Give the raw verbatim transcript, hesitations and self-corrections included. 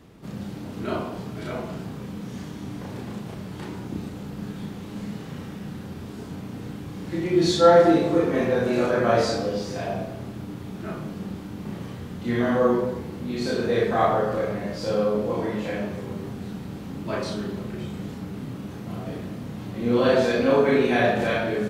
No, I don't. Could you describe the equipment that the other bicyclists had? No. Do you remember, you said that they had proper equipment, so what were you checking for? Lights and reflectors. Okay. And you allege that nobody had defective